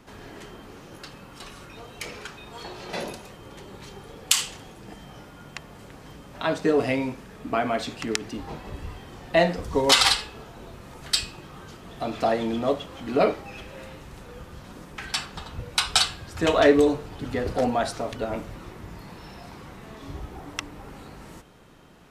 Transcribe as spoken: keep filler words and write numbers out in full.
I'm still hanging by my security. And of course, untying the knot below. Still able to get all my stuff down.